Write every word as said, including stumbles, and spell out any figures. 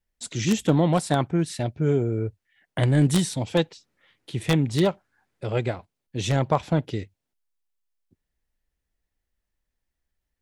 Parce que justement, moi, c'est un peu, c'est un peu euh, un indice, en fait, qui fait me dire, regarde, j'ai un parfum qui est